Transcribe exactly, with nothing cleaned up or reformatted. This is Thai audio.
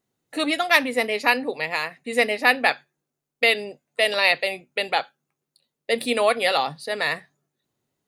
คือพี่ต้องการ presentation ถูกไหมคะ presentation แบบเป็น เป็นอะไรอะ เป็น เป็นแบบ เป็น keynote อย่างเงี้ยเหรอ ใช่ไหม?